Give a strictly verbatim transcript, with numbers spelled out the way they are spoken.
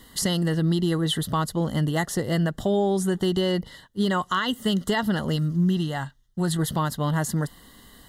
saying that the media was responsible and the exit and the polls that they did. You know, I think definitely media was responsible and has some.